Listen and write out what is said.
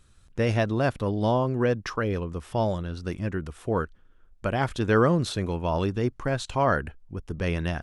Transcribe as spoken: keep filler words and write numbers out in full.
They had left a long red trail of the fallen as they entered the fort, but after their own single volley they pressed hard with the bayonet.